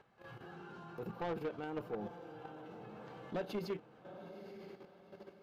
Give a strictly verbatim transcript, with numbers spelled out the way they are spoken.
with a quadrant manifold. Much easier